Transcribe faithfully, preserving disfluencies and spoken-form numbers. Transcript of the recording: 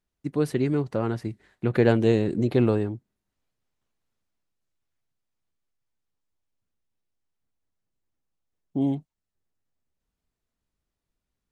Tipo de series me gustaban así, los que eran de Nickelodeon. Mm,